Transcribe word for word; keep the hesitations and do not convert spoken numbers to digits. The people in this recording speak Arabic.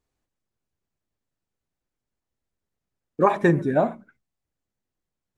رحت انت ها؟